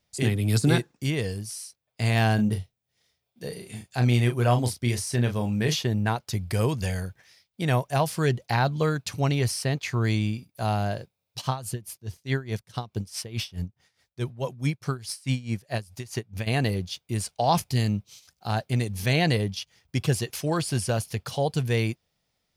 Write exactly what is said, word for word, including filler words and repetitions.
Fascinating, it, isn't it? It is. And I mean, it would almost be a sin of omission not to go there. You know, Alfred Adler, twentieth century, uh, posits the theory of compensation, that what we perceive as disadvantage is often uh, an advantage because it forces us to cultivate